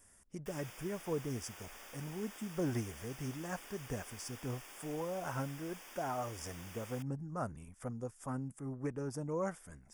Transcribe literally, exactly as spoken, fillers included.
He died three or four days ago, and would you believe it, he left a deficit of four hundred thousand government money from the Fund for Widows and Orphans.